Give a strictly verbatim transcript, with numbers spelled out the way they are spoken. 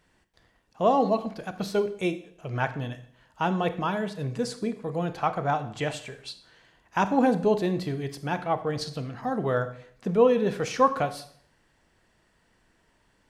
Hello and welcome to episode eight of Mac Minute. I'm Mike Myers, and this week we're going to talk about gestures. Apple has built into its Mac operating system and hardware the ability to, for shortcuts